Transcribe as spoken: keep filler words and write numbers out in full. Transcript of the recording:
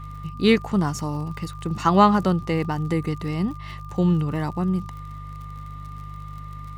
잃고 나서 계속 좀 방황하던 때 만들게 된 봄 노래라고 합니다.